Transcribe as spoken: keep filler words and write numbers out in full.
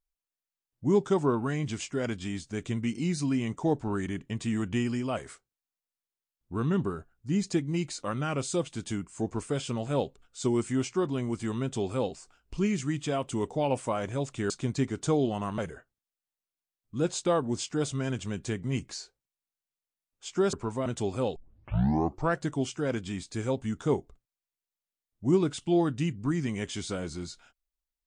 We'll cover a range of strategies that can be easily incorporated into your daily life. Remember, these techniques are not a substitute for professional help, so if you're struggling with your mental health, please reach out to a qualified healthcare professional. Can take a toll on our mind. Let's start with stress management techniques. Stress provides mental health. Practical strategies to help you cope. We'll explore deep breathing exercises,